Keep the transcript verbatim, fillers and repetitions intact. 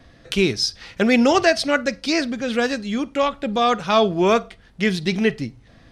case. And we know that's not the case because, Rajat, you talked about how work gives dignity.